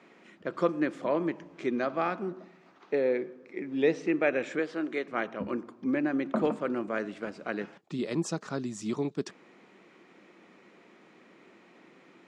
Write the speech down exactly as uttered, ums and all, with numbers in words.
Da kommt eine Frau mit Kinderwagen, äh, lässt ihn bei der Schwester und geht weiter. Und Männer mit Koffern und weiß ich was alle. Die Entsakralisierung betrifft